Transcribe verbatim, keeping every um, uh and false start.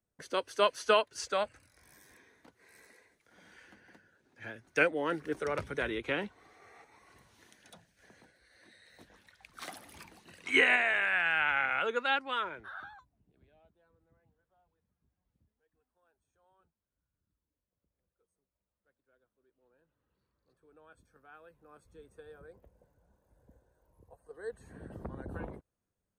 Stop, stop, stop, stop. Okay, don't whine. Lift the rod up for Daddy, okay? Yeah! Look at that one! Here we are down in the Rangi River with regular client Sean. Got some Bracky drag off a little bit more, man. Onto a nice Trevally, nice G T, I think. Off the bridge on our crank.